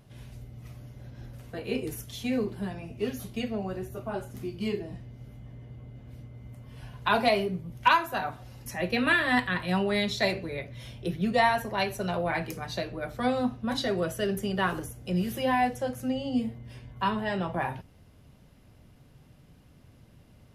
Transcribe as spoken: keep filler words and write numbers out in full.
But it is cute, honey. It's giving what it's supposed to be given. Okay, also, take in mind, I am wearing shapewear. If you guys would like to know where I get my shapewear from, my shapewear is seventeen dollars. And you see how it tucks me in? I don't have no problem.